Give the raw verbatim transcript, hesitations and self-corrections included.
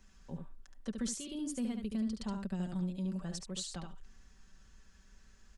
The proceedings they had begun to talk about on the inquest were stopped.